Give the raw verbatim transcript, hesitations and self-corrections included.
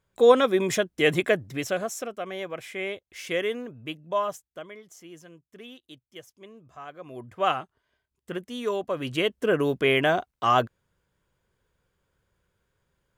एकोनविंशत्यधिकद्विसहस्रतमे वर्षे Sherin big bass Tamil season त्रि इत्यस्मिन् भागमूढ्वा तृतीयोपविजेतृरूपेण आगता।